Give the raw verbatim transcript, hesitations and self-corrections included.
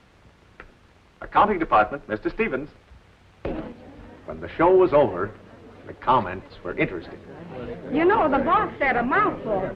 Accounting department, Mister Stevens. When the show was over, the comments were interesting. You know, the boss said a mouthful.